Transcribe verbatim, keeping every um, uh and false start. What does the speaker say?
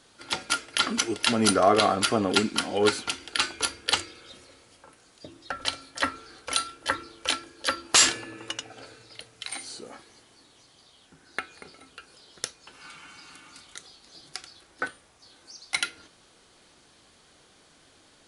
Dann drückt man die Lager einfach nach unten aus. So.